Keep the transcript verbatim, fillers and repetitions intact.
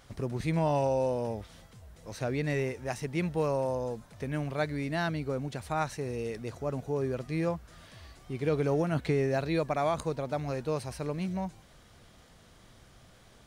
Nos propusimos, o sea, viene de, de hace tiempo tener un rugby dinámico, de muchas fases, de, de jugar un juego divertido. Y creo que lo bueno es que de arriba para abajo tratamos de todos hacer lo mismo.